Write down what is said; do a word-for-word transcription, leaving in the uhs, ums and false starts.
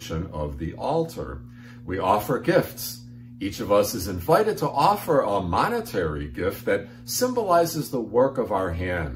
of the altar. We offer gifts. Each of us is invited to offer a monetary gift that symbolizes the work of our hands.